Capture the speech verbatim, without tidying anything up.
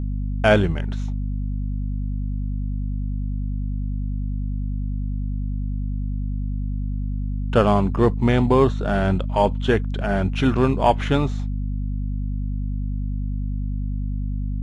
elements. Turn on group members and object and children options.